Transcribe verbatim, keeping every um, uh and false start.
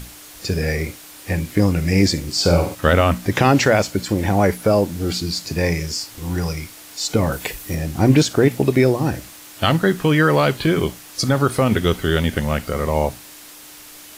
today and feeling amazing. So right on. The contrast between how I felt versus today is really stark, and I'm just grateful to be alive. I'm grateful you're alive too. It's never fun to go through anything like that at all.